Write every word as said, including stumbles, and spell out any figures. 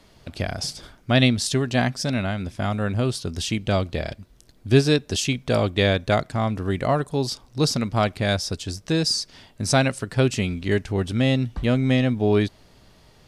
Podcast. My name is Stuart Jackson, and I'm the founder and host of The Sheepdog Dad. Visit the sheepdog dad dot com to read articles, listen to podcasts such as this, and sign up for coaching geared towards men, young men, and boys